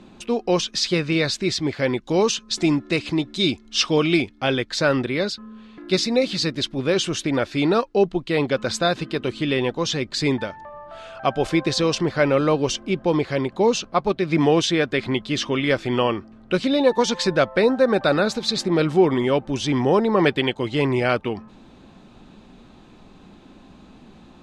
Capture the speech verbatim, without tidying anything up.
του ως σχεδιαστής μηχανικός στην Τεχνική Σχολή Αλεξάνδρειας και συνέχισε τις σπουδές του στην Αθήνα, όπου και εγκαταστάθηκε το χίλια εννιακόσια εξήντα. Αποφοίτησε ως μηχανολόγος υπομηχανικός από τη Δημόσια Τεχνική Σχολή Αθηνών. Το χίλια εννιακόσια εξήντα πέντε μετανάστευσε στη Μελβούρνη, όπου ζει μόνιμα με την οικογένειά του.